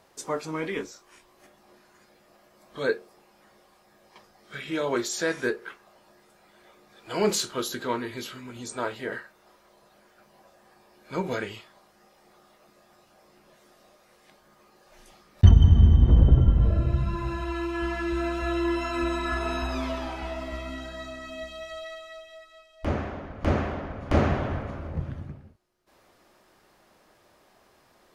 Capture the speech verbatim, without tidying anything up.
Spark some ideas. But, but he always said that no one's supposed to go into his room when he's not here. Nobody.